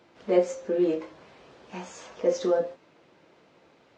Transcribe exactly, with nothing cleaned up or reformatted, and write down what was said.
Let's breathe. Yes, let's do it.